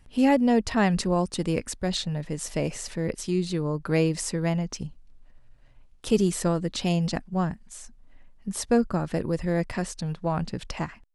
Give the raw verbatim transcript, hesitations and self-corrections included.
He had no time to alter the expression of his face for its usual grave serenity. Kitty saw the change at once, and spoke of it with her accustomed want of tact.